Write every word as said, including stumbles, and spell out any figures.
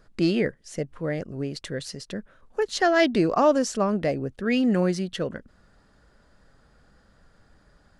"Dear," said poor Aunt Louise to her sister, "what shall I do all this long day with three noisy children?"